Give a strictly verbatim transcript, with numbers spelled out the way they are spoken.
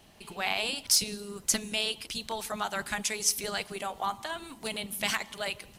way to to make people from other countries feel like we don't want them, when in fact, like,